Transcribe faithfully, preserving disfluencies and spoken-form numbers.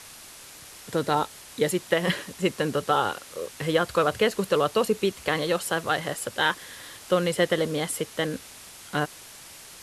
Tota, ja sitten, sitten tota, he jatkoivat keskustelua tosi pitkään ja jossain vaiheessa tämä Tonni Setelimies sitten